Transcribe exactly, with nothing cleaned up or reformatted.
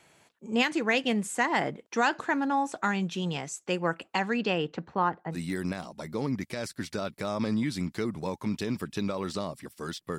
Nancy Reagan said, drug criminals are ingenious. They work every day to plot a... The year now by going to Caskers dot com and using code welcome ten for ten dollars off your first purchase.